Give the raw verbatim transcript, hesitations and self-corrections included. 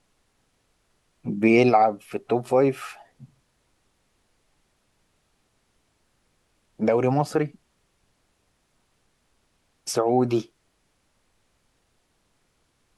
بيلعب في التوب فايف. دوري مصري. سعودي.